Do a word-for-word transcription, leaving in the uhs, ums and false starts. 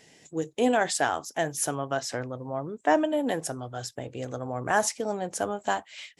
within ourselves. And some of us are a little more feminine and some of us may be a little more masculine, and some of that